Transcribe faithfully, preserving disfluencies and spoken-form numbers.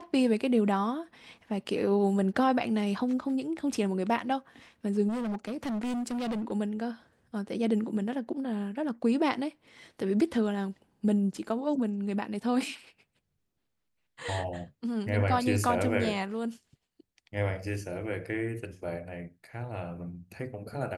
happy với cái điều đó. Và kiểu mình coi bạn này không không những không chỉ là một người bạn đâu, mà dường như là một cái thành viên trong gia đình của mình cơ. Ờ, tại gia đình của mình rất là cũng là rất là quý bạn ấy. Tại vì biết thừa là mình chỉ có mỗi mình người bạn này thôi. Ồ, Ừ, nghe nên bạn coi chia như con sẻ trong về nhà luôn. nghe bạn chia sẻ về cái tình bạn này khá là mình thấy cũng khá là